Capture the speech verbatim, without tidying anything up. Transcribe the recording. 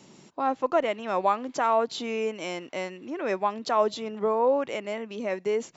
!wah! I forgot their name ah Wang Zhao Jun and and you know where Wang Zhao Jun Road and then we have this